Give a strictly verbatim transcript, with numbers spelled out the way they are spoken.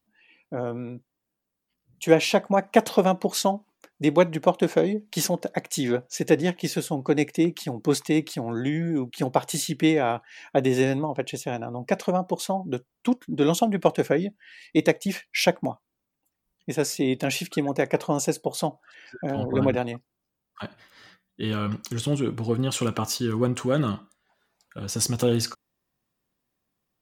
Euh, tu as chaque mois quatre-vingts pour cent des boîtes du portefeuille qui sont actives, c'est-à-dire qui se sont connectées, qui ont posté, qui ont lu ou qui ont participé à, à des événements en fait chez Serena. Donc quatre-vingts pour cent de, tout, de l'ensemble du portefeuille est actif chaque mois. Et ça, c'est un chiffre qui est monté à quatre-vingt-seize pour cent euh, oh, ouais. le mois dernier. Ouais. Et euh, justement, pour revenir sur la partie one-to-one, euh, ça se matérialise